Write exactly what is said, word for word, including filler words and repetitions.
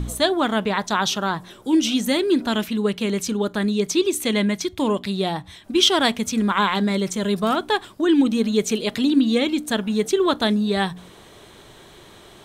والرابعة عشرة أنجز من طرف الوكالة الوطنية للسلامة الطرقية بشراكة مع عمالة الرباط والمديرية الإقليمية للتربية الوطنية